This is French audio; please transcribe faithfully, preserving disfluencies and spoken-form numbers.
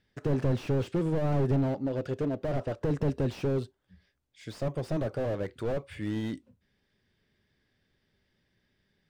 telle telle chose, je peux voir aider mon, mon retraité, mon père à faire telle telle telle chose. Je suis cent pour cent d'accord avec toi, puis